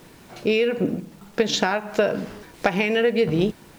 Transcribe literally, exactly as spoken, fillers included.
Ir pensar para a Renner a Biadi.